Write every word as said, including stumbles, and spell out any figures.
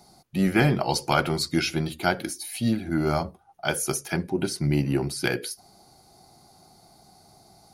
Die Wellenausbreitungsgeschwindigkeit ist viel höher als das Tempo des Mediums selbst.